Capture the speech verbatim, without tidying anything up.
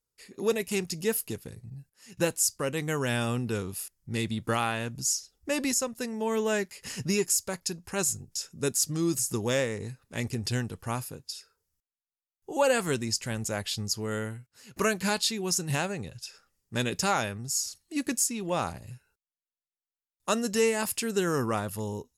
when it came to gift giving. That spreading around of maybe bribes, maybe something more like the expected present that smooths the way and can turn to profit. Whatever these transactions were, Brancacci wasn't having it, and at times, you could see why. On the day after their arrival,